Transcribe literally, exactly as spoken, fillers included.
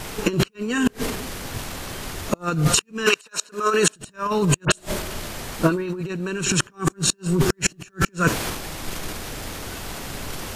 in Kenya. Uh, too many testimonies to tell. Just, I mean, we did ministers' conferences with Christian churches. I